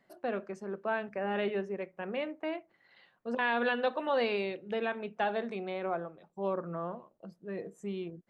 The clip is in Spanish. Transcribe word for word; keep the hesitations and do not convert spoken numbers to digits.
pero que se lo puedan quedar ellos directamente. O sea, hablando como de, de la mitad del dinero a lo mejor, ¿no? O sea, sí.